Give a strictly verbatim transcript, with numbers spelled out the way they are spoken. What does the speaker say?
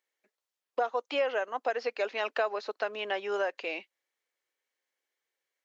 bajo tierra, ¿no? Parece que al fin y al cabo eso también ayuda a que